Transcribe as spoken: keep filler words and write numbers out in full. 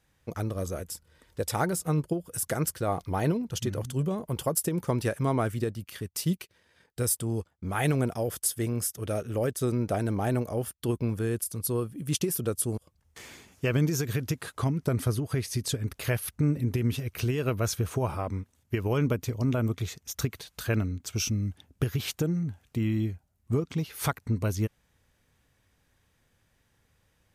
Andererseits, der Tagesanbruch ist ganz klar Meinung, das steht mhm. auch drüber. Und trotzdem kommt ja immer mal wieder die Kritik, dass du Meinungen aufzwingst oder Leuten deine Meinung aufdrücken willst und so. Wie stehst du dazu? Ja, wenn diese Kritik kommt, dann versuche ich sie zu entkräften, indem ich erkläre, was wir vorhaben. Wir wollen bei T-Online wirklich strikt trennen zwischen Berichten, die wirklich faktenbasiert